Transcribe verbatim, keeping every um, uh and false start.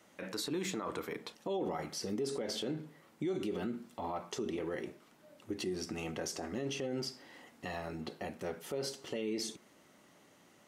get the solution out of it. Alright, so in this question, you're given a two D array, which is named as dimensions, and at the first place,